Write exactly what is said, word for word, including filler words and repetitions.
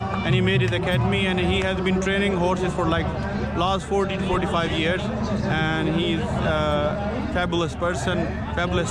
and he made his academy, and he has been training horses for like last forty to forty-five years, and he's a fabulous person, fabulous